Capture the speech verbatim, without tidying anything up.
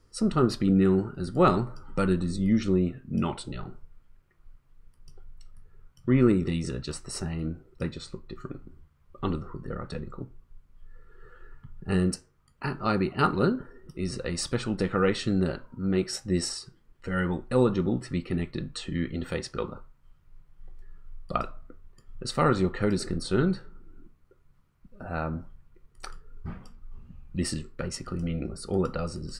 sometimes be nil as well, but it is usually not nil. Really, these are just the same, they just look different. Under the hood, they're identical. And at I B outlet is a special decoration that makes this variable eligible to be connected to Interface Builder. But as far as your code is concerned, um, this is basically meaningless. All it does is